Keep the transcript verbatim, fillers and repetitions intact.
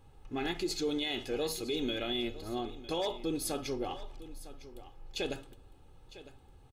Ma neanche scrivo niente, però sto game veramente, no? Top non sa giocare. Cioè da...